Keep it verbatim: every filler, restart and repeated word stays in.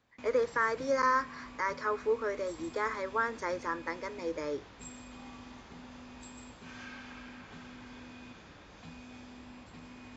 你哋快啲啦！大舅父佢哋而家喺灣仔站等緊你哋。